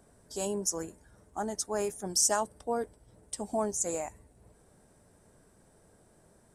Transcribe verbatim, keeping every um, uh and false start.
Gamesley on its way from Southport to Hornsea.